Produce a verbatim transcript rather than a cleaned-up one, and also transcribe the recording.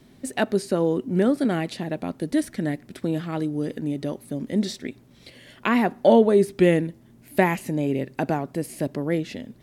this episode, Mills and I chat about the disconnect between Hollywood and the adult film industry. I have always been fascinated about this separation.